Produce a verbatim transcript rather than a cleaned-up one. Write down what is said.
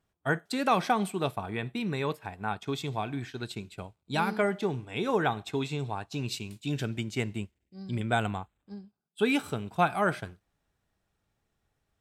而接到上诉的法院并没有采纳邱新华律师的请求，压根儿就没有让邱新华进行精神病鉴定、嗯、你明白了吗？嗯，所以很快二审